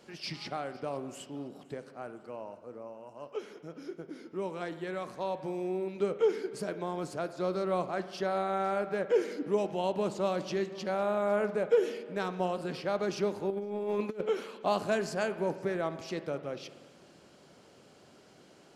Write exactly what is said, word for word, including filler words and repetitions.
چی کردن سوخت خرگاه را، رقیه را خوابوند، امام سجاده راحت کرد، رباب ساکت کرد، نماز شبشو خوند، آخر سر گفت برم پیش داداشم.